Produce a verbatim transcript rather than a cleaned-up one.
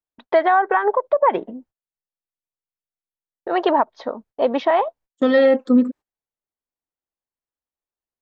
ঘুরতে যাওয়ার প্ল্যান করতে পারি। তুমি কি ভাবছো এই বিষয়ে? আসলে তুমি